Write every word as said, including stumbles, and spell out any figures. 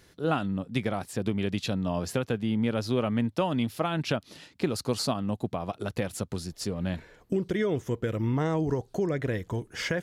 l'anno di grazia duemiladiciannove. Si tratta di Mirasura Mentoni in Francia, che lo scorso anno occupava la terza posizione. Un trionfo per Mauro Colagreco, chef